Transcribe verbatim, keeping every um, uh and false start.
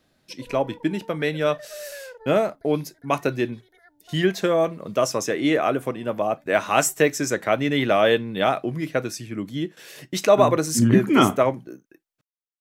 ich glaube, ich bin nicht beim Mania, ne? Und macht dann den Heel-Turn und das, was ja eh alle von ihm erwarten. Er hasst Texas, er kann die nicht leiden, ja, umgekehrte Psychologie. Ich glaube aber, das ist, äh, das, darum,